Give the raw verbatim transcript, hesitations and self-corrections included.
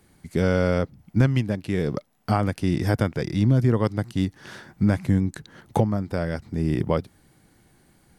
Nem mindenki áll neki, hetente e-mailt írogat neki, nekünk kommentelgetni, vagy